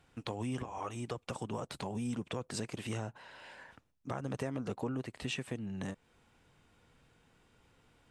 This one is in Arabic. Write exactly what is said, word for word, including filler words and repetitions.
طويلة عريضة، بتاخد وقت طويل وبتقعد تذاكر فيها. بعد ما تعمل ده كله تكتشف ان